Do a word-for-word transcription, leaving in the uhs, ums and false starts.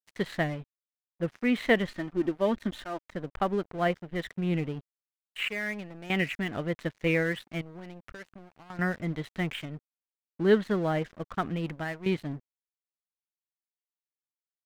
to say, the free citizen who devotes himself to the public life of his community, sharing in the management of its affairs and winning personal honor and distinction, lives a life accompanied by reason.